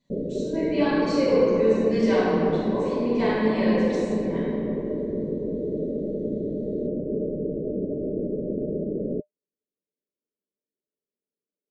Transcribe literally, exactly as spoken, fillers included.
Üstüme bir anda şey olur, gözümde canlanır. O filmi kendin yaratırsın yani.